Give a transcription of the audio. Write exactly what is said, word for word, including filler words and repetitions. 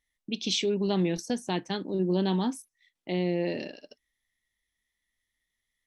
Bir kişi uygulamıyorsa zaten uygulanamaz. Ee,